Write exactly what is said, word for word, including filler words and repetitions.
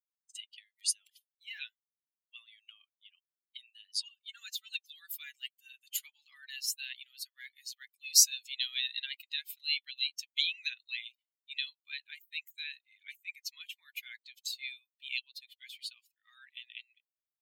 take care of yourself. Yeah. Well, you're not, you know, in that zone. Well, you know, it's really glorified, like the, the troubled artist that, you know, is a rec- is reclusive, you know, and, and I could definitely relate to being that way, you know, but I think that, I think it's much more attractive to be able to express yourself through art and, and